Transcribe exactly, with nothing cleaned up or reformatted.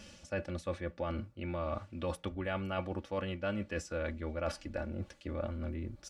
сайта на София План има доста голям набор отворени данни, те са географски данни, такива, нали,